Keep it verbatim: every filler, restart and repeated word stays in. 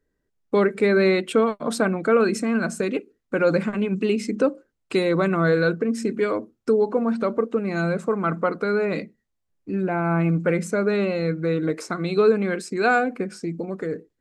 porque de hecho, o sea, nunca lo dicen en la serie, pero dejan implícito que, bueno, él al principio tuvo como esta oportunidad de formar parte de la empresa de, del ex amigo de universidad, que sí, como que